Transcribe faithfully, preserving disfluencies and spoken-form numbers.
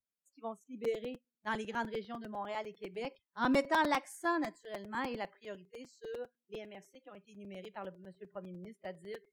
qui vont se libérer dans les grandes régions de Montréal et Québec, en mettant l'accent naturellement et la priorité sur les M R C qui ont été énumérés par le monsieur le premier ministre, c'est-à-dire